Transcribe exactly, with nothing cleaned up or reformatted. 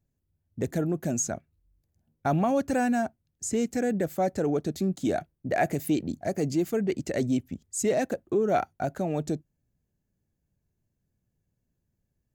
da karnukansa. Amma wata rana sai ya tarar da fatar wata tunkiya da aka feɗe aka jefar da ita a gefe, sai aka ɗora a kan wata